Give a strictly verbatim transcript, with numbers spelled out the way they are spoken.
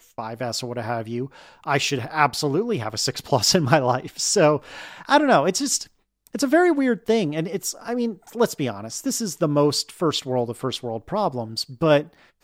five S or what have you, I should absolutely have a six plus in my life. So I don't know. It's just, it's a very weird thing. And it's, I mean, let's be honest, this is the most first world of first world problems, but